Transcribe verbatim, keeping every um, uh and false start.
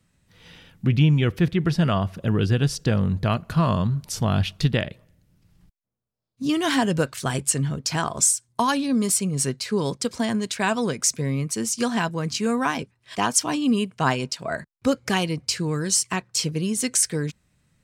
Redeem your fifty percent off at rosettastone.com slash today. You know how to book flights and hotels. All you're missing is a tool to plan the travel experiences you'll have once you arrive. That's why you need Viator. Book guided tours, activities, excursions.